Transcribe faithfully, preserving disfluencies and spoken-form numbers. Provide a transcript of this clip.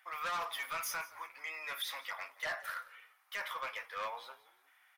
Boulevard du vingt-cinq août mille neuf cent quarante-quatre, quatre-vingt-quatorze,